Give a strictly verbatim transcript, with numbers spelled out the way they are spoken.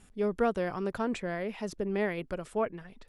Your brother, on the contrary, has been married but a fortnight.